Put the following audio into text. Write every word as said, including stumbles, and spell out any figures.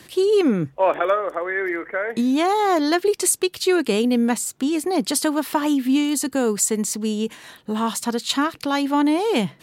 Keem. Oh, hello. How are you? You okay? Yeah, lovely to speak to you again. It must be, isn't it? Just over five years ago since we last had a chat live on air.